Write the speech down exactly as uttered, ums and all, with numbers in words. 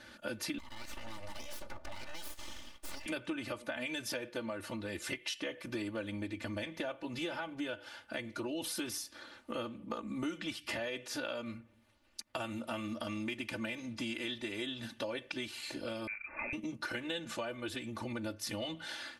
Ziel natürlich auf der einen Seite mal von der Effektstärke der jeweiligen Medikamente ab. Und hier haben wir ein großes äh, Möglichkeit ähm, an, an, an Medikamenten, die L D L deutlich äh, können, vor allem also in Kombination.